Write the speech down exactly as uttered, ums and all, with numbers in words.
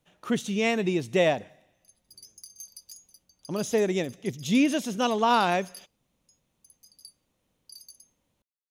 Christianity is dead. I'm going to say that again. If, if Jesus is not alive,